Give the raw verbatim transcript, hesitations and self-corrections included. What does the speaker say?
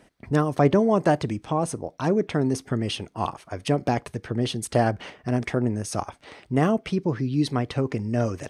Now, if I don't want that to be possible, I would turn this permission off. I've jumped back to the permissions tab and I'm turning this off. Now people who use my token know that